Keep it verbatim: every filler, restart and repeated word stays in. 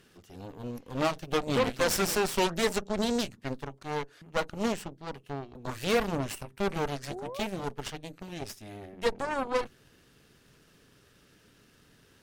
Un, în alte domenii, ca să se soldeze cu nimic, pentru că dacă nu-i suportul guvernului, structurilor executive, președintele nu este... De două ori